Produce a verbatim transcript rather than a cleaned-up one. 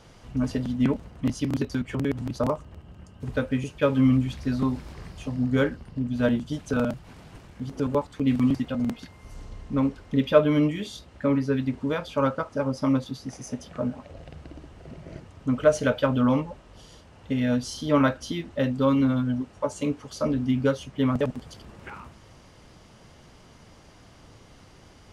à cette vidéo. Mais si vous êtes curieux et que vous voulez savoir, vous tapez juste Pierre de Mundus Tezo sur Google et vous allez vite, euh, vite voir tous les bonus des pierres de Mundus. Donc les pierres de Mundus, quand vous les avez découvertes sur la carte, elles ressemblent à ceci, c'est cette icône. Donc là c'est la pierre de l'ombre. Et euh, si on l'active, elle donne, euh, je crois, cinq pour cent de dégâts supplémentaires.